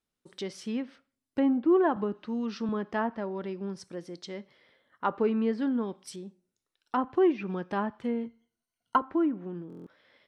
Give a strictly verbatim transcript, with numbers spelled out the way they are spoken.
Succesiv, pendula bătu jumătatea orei unsprezece, apoi miezul nopții, apoi jumătate, apoi unu